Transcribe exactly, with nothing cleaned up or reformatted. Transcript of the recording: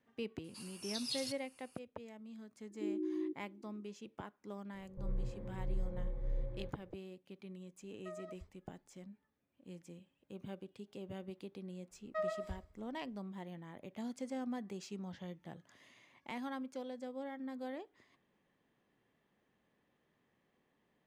পেঁপে, মিডিয়াম সাইজের একটা পেঁপে আমি হচ্ছে যে একদম বেশি পাতলাও না একদম বেশি ভারীও না এভাবে কেটে নিয়েছি। এই যে দেখতে পাচ্ছেন, এই যে এভাবে ঠিক এভাবে কেটে নিয়েছি, বেশি পাতলাও না একদম ভারীও না। আর এটা হচ্ছে যে আমার দেশি মশারির ডাল। এখন আমি চলে যাব রান্নাঘরে।